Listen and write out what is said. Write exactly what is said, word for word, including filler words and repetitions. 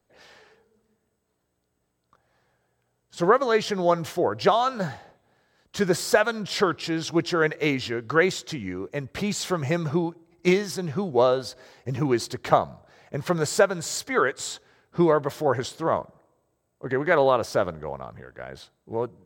So Revelation one four, John, to the seven churches which are in Asia, grace to you and peace from him who is and who was and who is to come, and from the seven spirits who are before his throne. Okay, we got a lot of seven going on here, guys. Well,